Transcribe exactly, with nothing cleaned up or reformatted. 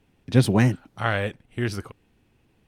It just went. All right. Here's the question.